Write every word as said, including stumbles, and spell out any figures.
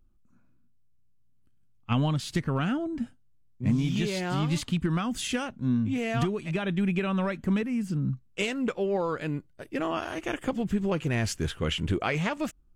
I want to stick around, and you yeah. just you just keep your mouth shut and yeah. do what you got to do to get on the right committees, and and or and you know I got a couple of people I can ask this question to. I have a